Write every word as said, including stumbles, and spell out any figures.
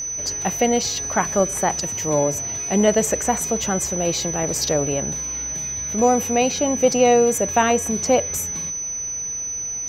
A finished, crackled set of drawers, another successful transformation by Rust-Oleum. For more information, videos, advice and tips,